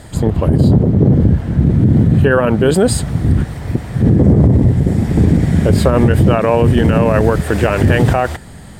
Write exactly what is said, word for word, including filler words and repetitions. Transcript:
interesting place. Here on business, as some, if not all of you know, I work for John Hancock,